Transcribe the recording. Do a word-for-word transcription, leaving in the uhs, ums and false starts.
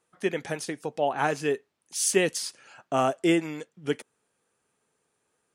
in Penn State football as it sits uh, in the